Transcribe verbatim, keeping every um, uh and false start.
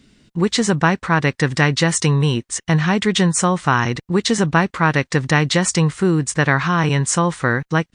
which is a byproduct of digesting meats, and hydrogen sulfide, which is a byproduct of digesting foods that are high in sulfur, like